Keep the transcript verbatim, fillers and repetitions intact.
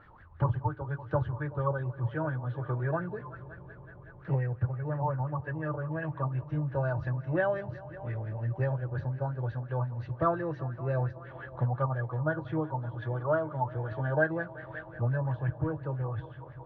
Por supuesto que está sujeto ahora a discusión en el Consejo Deliberante, eh, porque bueno, bueno, hemos tenido reuniones con distintas entidades, eh, entidades representantes de los empleados municipales, entidades como Cámara de Comercio, como Sociedad Rural, como Federación Agraria, donde hemos expuesto los